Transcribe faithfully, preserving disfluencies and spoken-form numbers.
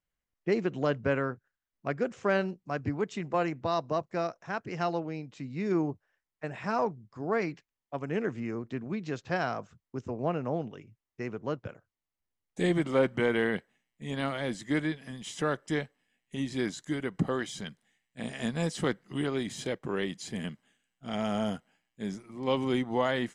David Ledbetter, my good friend, my bewitching buddy, Bob Bupka, happy Halloween to you. And how great of an interview did we just have with the one and only David Ledbetter? David Ledbetter, you know, as good an instructor, he's as good a person. And, and that's what really separates him. Uh, his lovely wife,